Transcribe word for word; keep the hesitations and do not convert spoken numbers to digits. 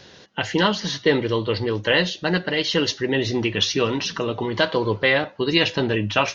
A finals de setembre del dos mil tres van aparèixer les primeres indicacions que la Comunitat Europea podria estandarditzar els